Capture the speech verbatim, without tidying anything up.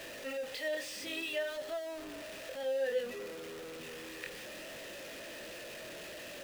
to see your home.